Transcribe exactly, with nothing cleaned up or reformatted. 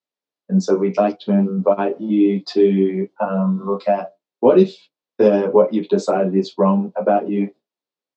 And so we'd like to invite you to um, look at what if the, what you've decided is wrong about you